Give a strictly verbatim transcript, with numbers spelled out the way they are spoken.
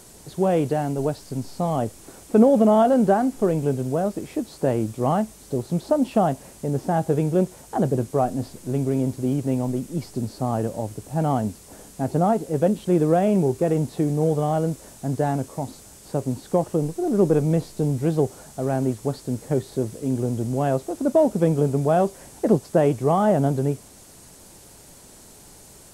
It's way down the western side. For Northern Ireland and for England and Wales it should stay dry. Still some sunshine in the south of England and a bit of brightness lingering into the evening on the eastern side of the Pennines. Now tonight eventually the rain will get into Northern Ireland and down across southern Scotland with a little bit of mist and drizzle around these western coasts of England and Wales. But for the bulk of England and Wales it'll stay dry and underneath